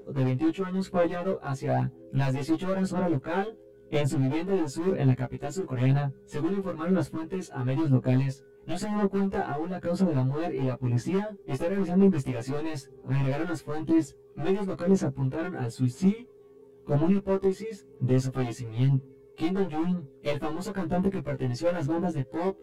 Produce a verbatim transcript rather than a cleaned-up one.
de veintiocho años fue hallado hacia las dieciocho horas hora local en su vivienda del sur en la capital surcoreana, según informaron las fuentes a medios locales. No se ha dado cuenta aún la causa de la muerte y la policía está realizando investigaciones, agregaron las fuentes. Medios locales apuntaron al suicidio como una hipótesis de su fallecimiento. Kim Do-yoon, el famoso cantante que perteneció a las bandas de pop